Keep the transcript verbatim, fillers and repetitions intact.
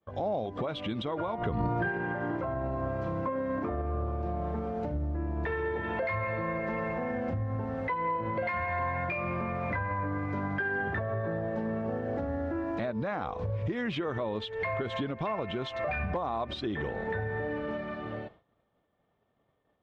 All questions are welcome. And now, here's your host, Christian apologist, Bob Siegel.